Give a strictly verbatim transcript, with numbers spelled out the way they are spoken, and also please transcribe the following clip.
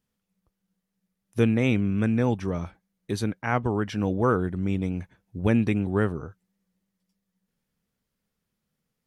The name Manildra is an Aboriginal word meaning "wending river".